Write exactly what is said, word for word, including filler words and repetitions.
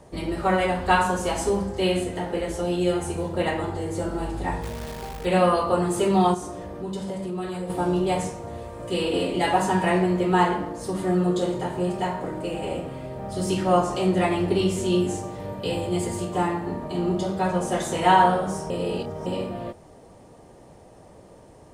En el mejor de los casos se asuste, se tape los oídos y busque la contención nuestra. Pero conocemos muchos testimonios de familias que la pasan realmente mal, sufren mucho en estas fiestas porque sus hijos entran en crisis, eh, necesitan en muchos casos ser sedados. Eh, eh,